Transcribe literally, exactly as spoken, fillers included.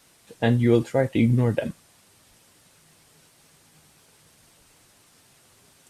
and you will try to ignore them.